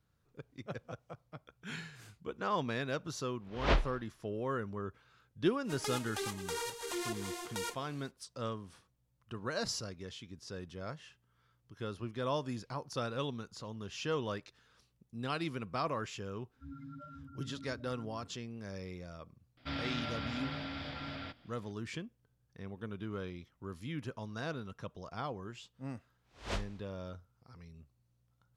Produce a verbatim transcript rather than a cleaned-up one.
Yeah. But no, man, episode one thirty-four, and we're doing this under some, some confinements of duress, I guess you could say, Josh, because we've got all these outside elements on the show, like not even about our show. We just got done watching a um, A E W Revolution, and we're going to do a review to, on that in a couple of hours. Mm. And, uh, I mean,